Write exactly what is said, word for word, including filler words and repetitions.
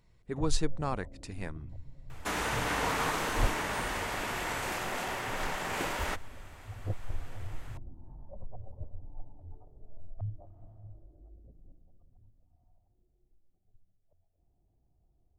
It was hypnotic to him.